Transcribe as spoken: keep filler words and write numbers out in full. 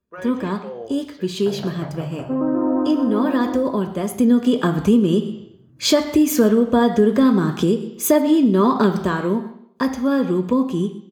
नवरात्रों का एक विशेष महत्व है। इन नौ रातों और दस दिनों की अवधि में शक्ति स्वरूपा दुर्गा माँ के सभी नौ अवतारों अथवा रूपों की